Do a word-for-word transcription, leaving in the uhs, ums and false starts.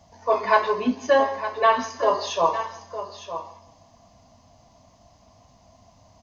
Von Katowice nach Skoczów.